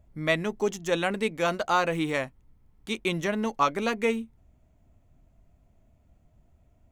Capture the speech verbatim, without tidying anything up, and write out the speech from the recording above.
ਮੈਨੂੰ ਕੁੱਝ ਜਲਣ ਦੀ ਗੰਧ ਆ ਰਹੀ ਹੈ। ਕੀ ਇੰਜਣ ਨੂੰ ਅੱਗ ਲੱਗ ਗਈ?